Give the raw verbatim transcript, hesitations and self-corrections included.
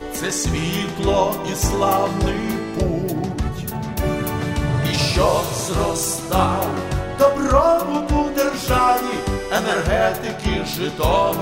Це світло і славний путь, і щоб зростав добробут у державі, енергетики Житомира.